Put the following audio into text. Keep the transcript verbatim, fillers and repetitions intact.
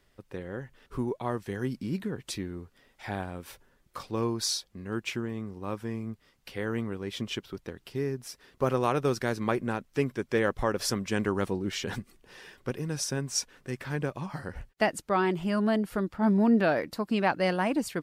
out there who are very eager to have close, nurturing, loving, caring relationships with their kids. But a lot of those guys might not think that they are part of some gender revolution. But in a sense, they kind of are. That's Brian Heilman from Promundo talking about their latest report.